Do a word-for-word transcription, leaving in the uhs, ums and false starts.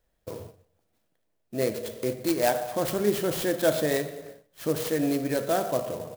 Next, একটি এক ফসলি শস্যের চাষে শস্যের নিবিড়তা কত?